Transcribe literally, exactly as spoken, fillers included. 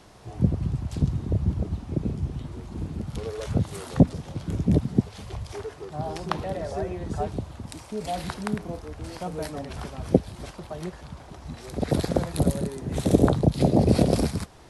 इसके बाद जितनी प्रॉपर्टी है सब बैठना है इसके बाद सबसे पहले